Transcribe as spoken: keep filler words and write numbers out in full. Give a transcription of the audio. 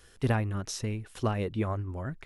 Did I not say fly at yon mark?